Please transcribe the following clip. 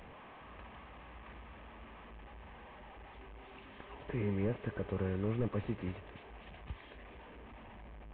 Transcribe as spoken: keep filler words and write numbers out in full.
Три места, которые нужно посетить.